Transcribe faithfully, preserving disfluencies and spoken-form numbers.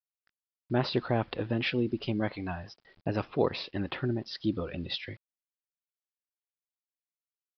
Mastercraft eventually became recognized as a force in the tournament ski boat industry.